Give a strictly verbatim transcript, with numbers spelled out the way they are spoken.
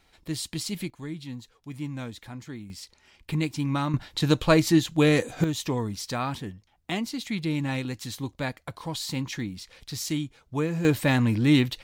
the specific regions within those countries, connecting Mum to the places where her story started. Ancestry D N A lets us look back across centuries to see where her family lived